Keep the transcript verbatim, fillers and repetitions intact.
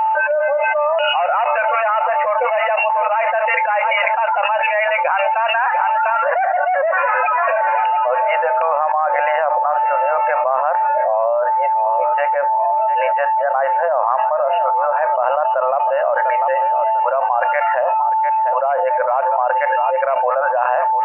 और अब तक तो यहाँ से छोटू भैया मुस्कुराए खातिर काहे इनका समझ गए घंटा ना घंटा। और ये देखो हम आ गए अपना स्टूडियो के बाहर और नीचे के नीचे जनाए थे और वहाँ पर स्टूडियो है पहला तल्ला पे और नीचे पूरा मार्केट है, पूरा एक राज मार्केट राज बोला जा है।